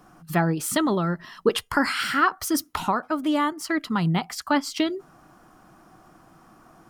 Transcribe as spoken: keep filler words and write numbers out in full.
very similar, which perhaps is part of the answer to my next question.